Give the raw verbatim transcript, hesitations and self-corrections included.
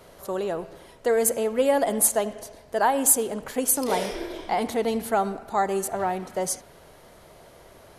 portfolio. There is a real instinct that I see increasingly, uh, including from parties around this